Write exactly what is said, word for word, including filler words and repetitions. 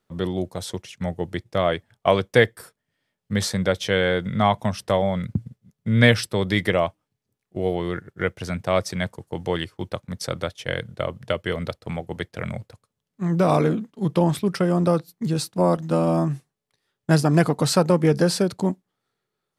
bi Luka Sučić mogao biti taj, ali tek mislim da će nakon što on nešto odigra u ovoj reprezentaciji nekoliko boljih utakmica, da, će, da, da bi onda to mogao biti trenutak. Da, ali u tom slučaju onda je stvar da, ne znam, neko ko sad dobije desetku,